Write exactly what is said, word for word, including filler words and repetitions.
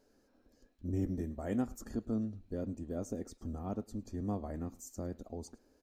Neben den Weihnachtskrippen werden diverse Exponate zum Thema Weihnachtszeit ausgestellt.